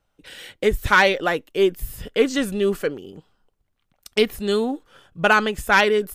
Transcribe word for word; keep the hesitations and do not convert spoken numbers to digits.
it's tired. Like it's, it's just new for me. It's new, but I'm excited